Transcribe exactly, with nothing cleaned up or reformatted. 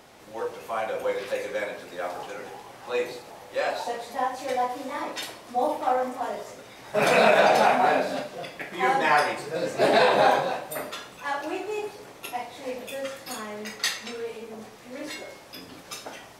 work to find a way to take advantage of the opportunity. Please. Yes. Such that's your lucky night. More foreign policy. Yes. You're um, married. uh, we did, actually, the first time we were in Jerusalem.